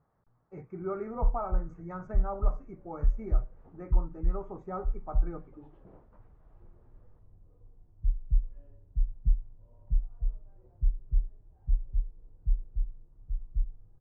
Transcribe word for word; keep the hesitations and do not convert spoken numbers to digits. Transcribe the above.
Escribió libros para la enseñanza en aulas y poesías de contenido social y patriótico.